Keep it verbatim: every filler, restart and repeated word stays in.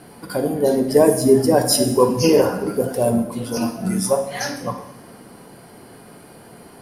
akarengane byagiye byakirwa guhera kuri gatanu ku ijana kugeza